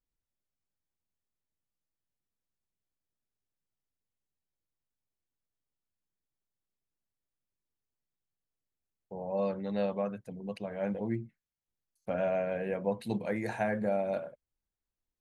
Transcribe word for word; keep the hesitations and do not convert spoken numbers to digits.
واه ان انا بعد التمرين بطلع جعان قوي، فيا بطلب اي حاجه